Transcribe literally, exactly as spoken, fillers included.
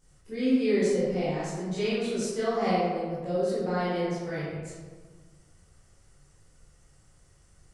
Three years had passed, and James was still haggling with those who buy men's brains.